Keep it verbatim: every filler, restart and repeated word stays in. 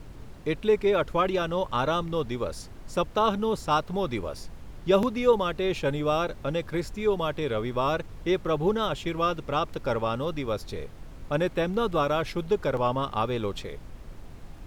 એટલે કે અઠવાડિયાનો આરામનો દિવસ, સપ્તાહનો સાતમો દિવસ. યહૂદીઓ માટે શનિવાર અને ખ્રિસ્તીઓ માટે રવિવાર એ પ્રભુના આશીર્વાદ પ્રાપ્ત કરવાનો દિવસ છે અને તેમના દ્વારા શુદ્ધ કરવામાં આવેલો છે.